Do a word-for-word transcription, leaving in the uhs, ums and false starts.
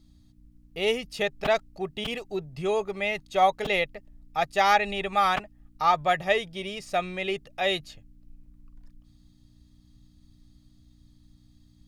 एहि क्षेत्रक कुटीर उद्योगमे चॉकलेट, अचार निर्माण आ बढ़इगिरी सम्मिलित अछि।